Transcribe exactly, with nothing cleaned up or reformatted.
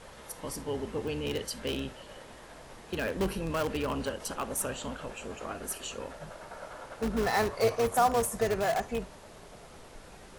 it's possible, but we need it to be, you know, looking well beyond it to other social and cultural drivers for sure. Mm-hmm. And it, it's almost a bit of a, a few